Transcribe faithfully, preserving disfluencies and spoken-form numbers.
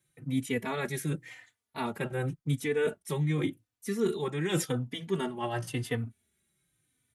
理解到了，就是啊，可能你觉得总有一，就是我的热忱并不能完完全全